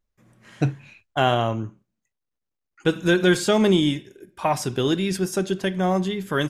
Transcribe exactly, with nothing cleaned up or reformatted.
um, but there, there's so many possibilities with such a technology. For